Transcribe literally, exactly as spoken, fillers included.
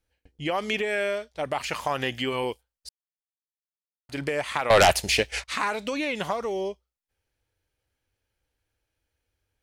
یا میره در بخش خانگی و تبدیل به حرارت میشه. هر دوی اینها رو